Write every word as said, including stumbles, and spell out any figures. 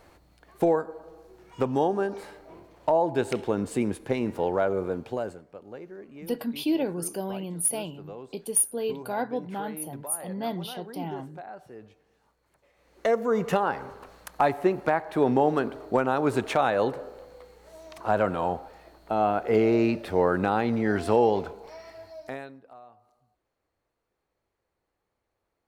For the moment, all discipline seems painful rather than pleasant, but later it yields. The computer was going insane. It displayed garbled nonsense and then shut down. Every time I think back to a moment when I was a child, I don't know, uh, eight or nine years old, and